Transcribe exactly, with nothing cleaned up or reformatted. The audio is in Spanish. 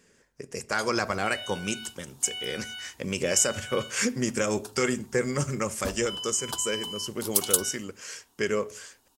Estaba con la palabra commitment en, en mi cabeza, pero mi traductor interno nos falló, entonces no sé, no supe cómo traducirlo. Pero